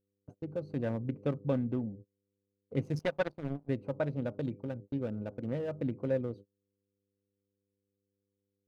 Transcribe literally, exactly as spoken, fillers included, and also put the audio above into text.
Fantástico se llama Victor Von Doom. Ese sí apareció, de hecho apareció en la película antigua, en la primera película de los